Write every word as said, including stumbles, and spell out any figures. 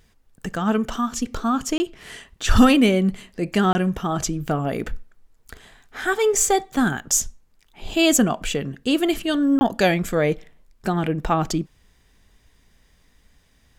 the garden party party. Join in the garden party vibe. Having said that, here's an option, even if you're not going for a garden party.